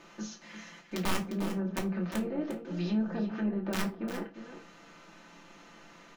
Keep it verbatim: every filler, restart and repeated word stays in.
Your document has been completed. View completed document.